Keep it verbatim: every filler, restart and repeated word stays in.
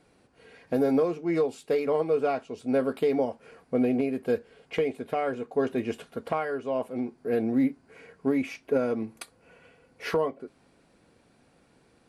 And then those wheels stayed on those axles and never came off. When they needed to change the tires, of course, they just took the tires off and, and re, re um, shrunk the,